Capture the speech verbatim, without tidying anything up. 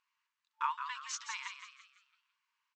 Afregistrering.